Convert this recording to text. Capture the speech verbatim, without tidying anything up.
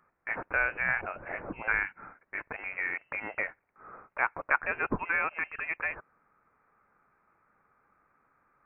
Tak, tak je to